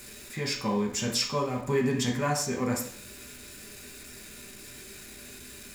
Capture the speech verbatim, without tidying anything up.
szkoły, przedszkola, pojedyncze klasy oraz